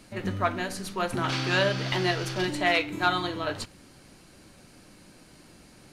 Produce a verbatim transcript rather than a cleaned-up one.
That the prognosis was not good and that it was going to take not only a lot of